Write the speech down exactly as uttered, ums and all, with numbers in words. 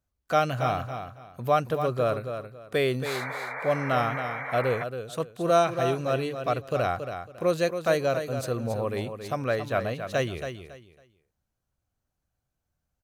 कान्हा, बांधवगढ़, पेंच, पन्ना आरो सतपुड़ा हायुंआरि पार्कफोरा project tiger ओनसोल महरै सामलाय जानाय जायो।